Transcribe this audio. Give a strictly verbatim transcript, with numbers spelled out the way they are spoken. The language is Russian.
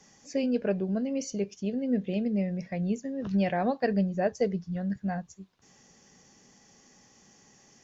непродуманными селективными временными механизмами вне рамок Организации Объединенных Наций.